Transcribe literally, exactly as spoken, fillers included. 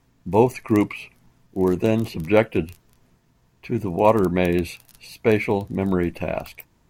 Both groups were then subjected to the Watermaze spatial memory task.